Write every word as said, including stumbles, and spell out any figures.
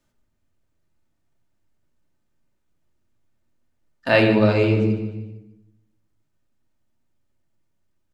ايوه، هي دي.